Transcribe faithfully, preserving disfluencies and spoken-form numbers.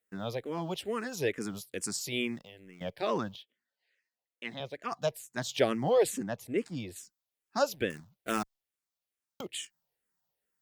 And I was like, well, which one is it? Because it was it's a scene in the uh, college. And I was like, oh, that's that's John Morrison. That's Nikki's husband. Uh, coach.